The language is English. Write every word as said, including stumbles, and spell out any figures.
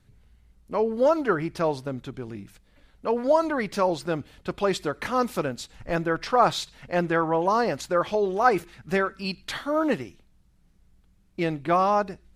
No wonder he tells them to believe. No wonder he tells them to place their confidence and their trust and their reliance, their whole life, their eternity in God